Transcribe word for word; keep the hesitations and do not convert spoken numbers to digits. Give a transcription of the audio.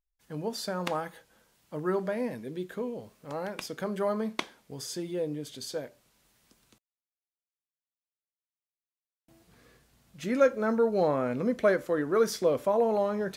and we'll sound like a real band. It'd be cool. All right, so come join me. We'll see you in just a sec. G lick number one. Let me play it for you really slow. Follow along your